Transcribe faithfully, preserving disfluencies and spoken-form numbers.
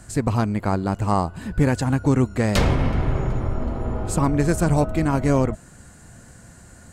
से बाहर निकालना था। फिर अचानक वो रुक गए। सामने से सर हॉपकिन आ गए और